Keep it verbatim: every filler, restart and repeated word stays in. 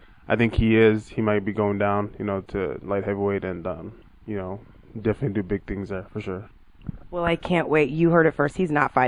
I think he is. He might be going down, you know, to light heavyweight, and um, you know, definitely do big things there for sure. Well, I can't wait. You heard it first. He's not fighting.